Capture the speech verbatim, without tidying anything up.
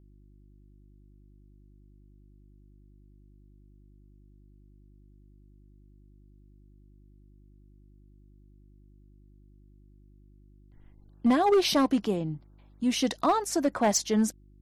Now we shall begin. You should answer the questions